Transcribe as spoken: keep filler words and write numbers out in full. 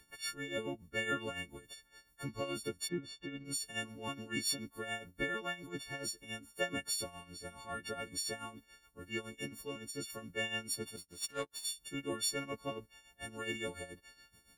We build Bear Language, composed of two students and one recent grad. Bear Language has anthemic songs and hard-driving sound, revealing influences from bands such as The Strokes, Two Door Cinema Club, and Radiohead.